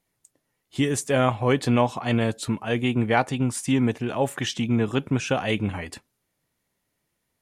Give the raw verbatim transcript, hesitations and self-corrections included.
Hier ist er heute noch eine zum allgegenwärtigen Stilmittel aufgestiegene rhythmische Eigenheit.